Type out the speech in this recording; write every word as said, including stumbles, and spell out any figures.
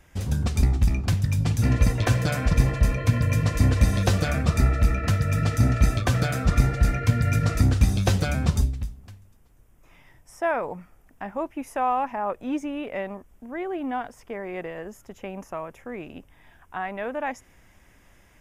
So, I hope you saw how easy and really not scary it is to chainsaw a tree. I know that I